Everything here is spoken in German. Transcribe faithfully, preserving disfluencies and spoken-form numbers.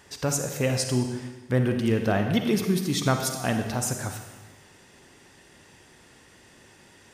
Das erfährst du, wenn du dir dein Lieblingsmüsli schnappst, eine Tasse Kaffee